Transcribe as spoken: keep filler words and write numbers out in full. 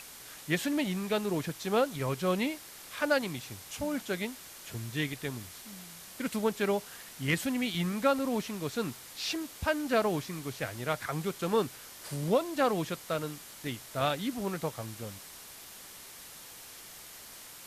예수님은 인간으로 오셨지만 여전히 하나님이신 초월적인 존재이기 때문이죠. 그리고 두 번째로 예수님이 인간으로 오신 것은 심판자로 오신 것이 아니라 강조점은 구원자로 오셨다는 데 있다. 이 부분을 더 강조합니다.